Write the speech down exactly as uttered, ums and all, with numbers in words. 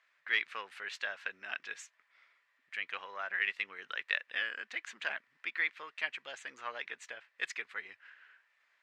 grateful for stuff and not just drink a whole lot or anything weird like that. Uh, take some time. Be grateful, count your blessings, all that good stuff. It's good for you.